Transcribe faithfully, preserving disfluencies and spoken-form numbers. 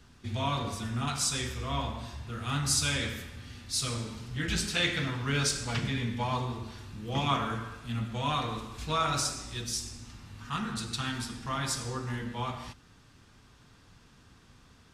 Bottles, they're not safe at all. They're unsafe. So you're just taking a risk by getting bottled water in a bottle. Plus, it's hundreds of times the price of ordinary bottle.